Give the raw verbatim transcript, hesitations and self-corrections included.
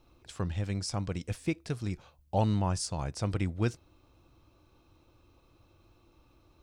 from having somebody effectively on my side, somebody with